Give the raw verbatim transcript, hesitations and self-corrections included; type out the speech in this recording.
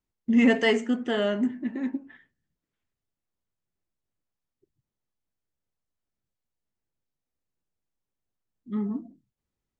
Eu tô escutando. Uhum.